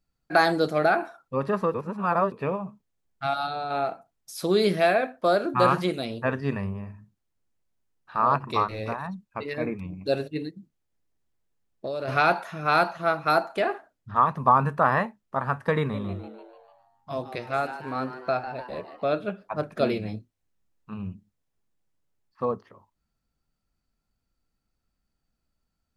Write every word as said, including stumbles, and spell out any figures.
Time दो थोड़ा। सोचो सोचो तुम्हारा सोचो। आ, सुई है पर हाँ, दर्जी नहीं। दर्जी नहीं है। हाथ ओके। मारता है, सुई है हथकड़ी नहीं है। दर्जी नहीं। और हाथ हाथ हा, हाथ क्या? हाथ बांधता है पर हथकड़ी नहीं है। ओके, हाथ मांगता है पर हथकड़ी हथकड़ी नहीं। नहीं। हम्म। सोचो।